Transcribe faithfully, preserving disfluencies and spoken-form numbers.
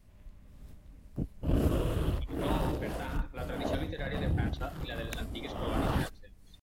Inclou, per tant, la tradició literària de França i la de les antigues colònies franceses.